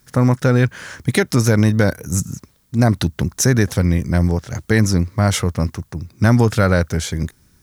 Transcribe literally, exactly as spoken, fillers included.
tartalmat elér. Mi kétezer-négyben nem tudtunk cé dét venni, nem volt rá pénzünk, másoltan tudtunk, nem volt rá lehetőségünk.